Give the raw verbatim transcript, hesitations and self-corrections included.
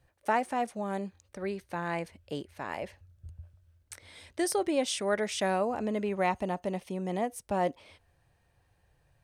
five five one, three five eight five. This will be a shorter show. I'm going to be wrapping up in a few minutes, but